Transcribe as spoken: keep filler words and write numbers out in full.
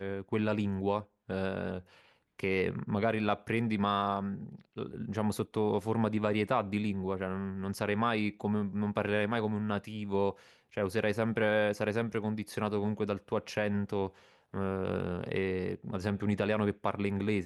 eh, quella lingua, eh, che magari l'apprendi, ma mh, l- diciamo sotto forma di varietà di lingua, cioè non, non sarei mai come, non parlerei mai come un nativo, cioè userei sempre, sarei sempre condizionato comunque dal tuo accento, eh, e ad esempio un italiano che parla inglese.